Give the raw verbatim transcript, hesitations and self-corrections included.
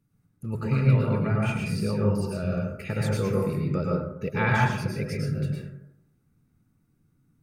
The volcano eruption still was a catastrophe, but the ash is excellent.